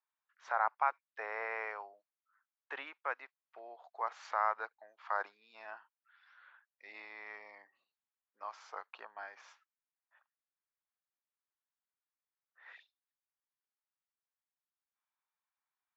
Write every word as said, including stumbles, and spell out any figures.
sarapatel, tripa de porco assada com farinha e... Nossa, o que mais?